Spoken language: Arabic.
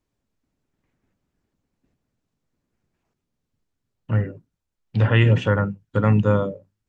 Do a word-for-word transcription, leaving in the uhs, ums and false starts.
أيوة، دي حقيقة فعلا الكلام ده.